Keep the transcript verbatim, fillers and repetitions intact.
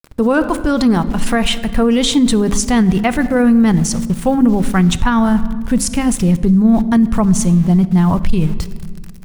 The work of building up afresh a coalition to withstand the ever-growing menace of the formidable French power could scarcely have been more unpromising than it now appeared.